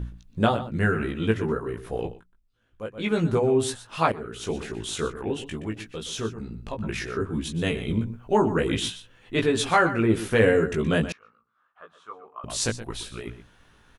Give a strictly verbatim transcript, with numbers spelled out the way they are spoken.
not merely literary folk, but even those higher social circles to which a certain publisher whose name or race it is hardly fair to mention had so obsequiously